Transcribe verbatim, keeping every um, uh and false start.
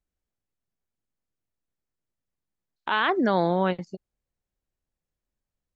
Ah, no, eso